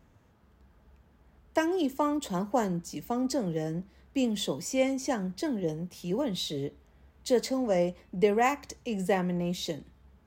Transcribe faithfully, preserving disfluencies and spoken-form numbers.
当一方传唤己方证人，并首先向证人提问时，这称为 direct examination。